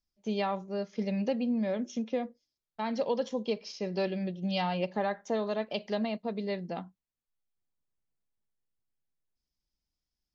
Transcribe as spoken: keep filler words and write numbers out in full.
yazdığı filmde bilmiyorum. Çünkü bence o da çok yakışırdı Ölümlü Dünya'ya. Karakter olarak ekleme yapabilirdi.